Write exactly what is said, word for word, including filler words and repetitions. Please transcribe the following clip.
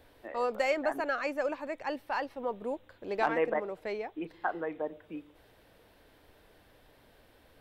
هو مبدئيا بس انا عايزه اقول لحضرتك الف الف مبروك لجامعه المنوفيه. الله يبارك فيك.